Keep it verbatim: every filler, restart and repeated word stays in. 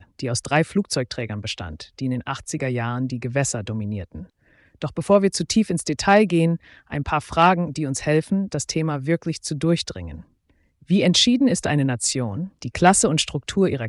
die aus drei Flugzeugträgern bestand, die in den achtziger Jahren die Gewässer dominierten. Doch bevor wir zu tief ins Detail gehen, ein paar Fragen, die uns helfen, das Thema wirklich zu durchdringen. Wie entschieden ist eine Nation, die Klasse und Struktur ihrer